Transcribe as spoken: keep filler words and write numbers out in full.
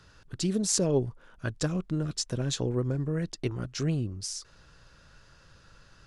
But even so, I doubt not that I shall remember it in my dreams.